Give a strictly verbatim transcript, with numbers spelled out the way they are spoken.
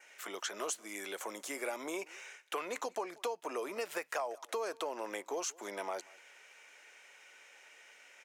Φιλοξενώ στη τηλεφωνική γραμμή τον Νίκο Πολιτόπουλο. Είναι δεκαοκτώ ετών ο Νίκος που είναι μαζί.